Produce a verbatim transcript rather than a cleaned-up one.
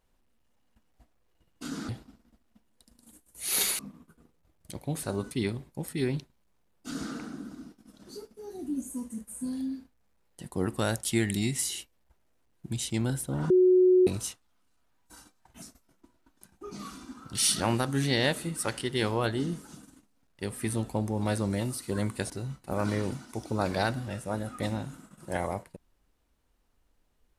Eu confio, eu confio, confio, hein? De acordo com a tier list, Mishimas são... Ixi, é um W G F, só que ele errou ali. Eu fiz um combo mais ou menos, que eu lembro que essa tava meio um pouco lagada, mas vale a pena gravar.